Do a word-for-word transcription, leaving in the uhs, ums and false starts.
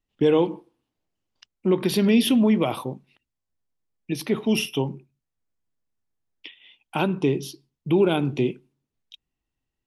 Pero lo que se me hizo muy bajo es que justo antes, durante